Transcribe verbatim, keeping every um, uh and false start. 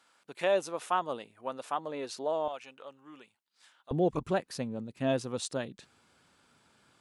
The cares of a family, when the family is large and unruly, are more perplexing than the cares of a state.